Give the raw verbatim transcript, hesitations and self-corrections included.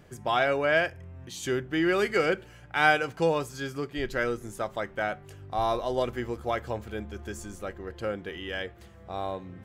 Because BioWare should be really good. And of course, just looking at trailers and stuff like that, uh, a lot of people are quite confident that this is like a return to E A. Um,